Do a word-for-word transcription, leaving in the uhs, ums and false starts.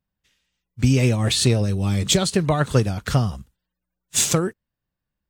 B A R C L A Y, at justin barclay dot com.